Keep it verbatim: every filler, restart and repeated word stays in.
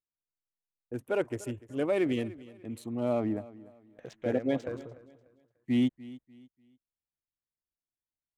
Espero que sí, le va a ir bien en su nueva vida. Pero bueno, Esperemos eso. sí.